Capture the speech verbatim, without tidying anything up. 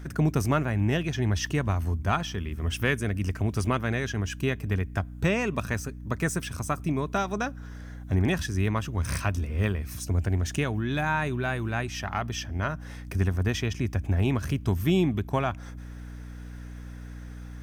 את כמות הזמן והאנרגיה שאני משקיע בעבודה שלי, ומשווה את זה נגיד לכמות הזמן והאנרגיה שאני משקיע כדי לטפל בכסף, בכסף שחסכתי מאותה עבודה, אני מניח שזה יהיה משהו כמו אחד לאלף. זאת אומרת, אני משקיע אולי, אולי, אולי שעה בשנה, כדי לוודא שיש לי את התנאים הכי טובים בכל ה...